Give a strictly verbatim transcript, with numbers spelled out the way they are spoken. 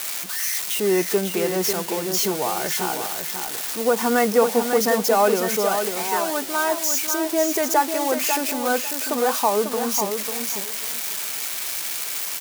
去跟别的小狗一起玩啥的。如果他们就会互相交流说，哎，我妈今天在家给我吃什么特别好的东西。